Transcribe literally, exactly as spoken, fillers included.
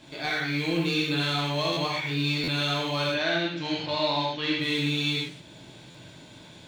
أعيننا ووحينا ولا تخاطبني